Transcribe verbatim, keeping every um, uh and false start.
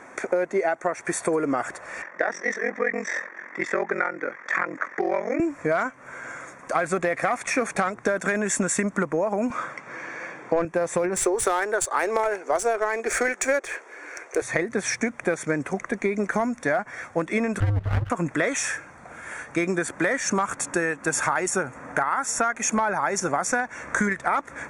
die Airbrush-Pistole macht. Das ist übrigens die sogenannte Tankbohrung. Ja? Also der Kraftstofftank da drin ist eine simple Bohrung. Und da soll es so sein, dass einmal Wasser reingefüllt wird. Das hält das Stück, das wenn Druck dagegen kommt. Ja? Und innen drin ist einfach ein Blech. Gegen das Blech macht de, das heiße Gas, sage ich mal, heiße Wasser, kühlt ab,